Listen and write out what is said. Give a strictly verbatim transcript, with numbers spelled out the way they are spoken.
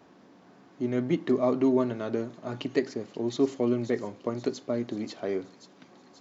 In a bid to outdo one another architects have also fallen back on pointed spire to reach higher